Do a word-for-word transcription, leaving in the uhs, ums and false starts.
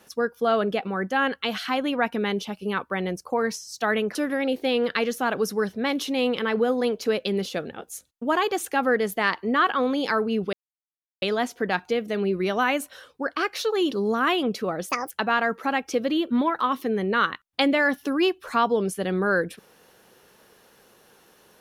workflow and get more done, I highly recommend checking out Brendan's course, Starting or anything. I just thought it was worth mentioning, and I will link to it in the show notes. What I discovered is that not only are we way less productive than we realize, we're actually lying to ourselves about our productivity more often than not. And there are three problems that emerge.